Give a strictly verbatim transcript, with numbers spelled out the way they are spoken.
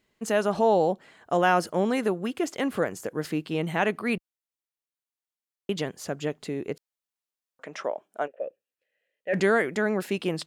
as a whole allows only the weakest inference that Rafikian had agreed agent subject to its control, unquote. Now, during, during Rafikian's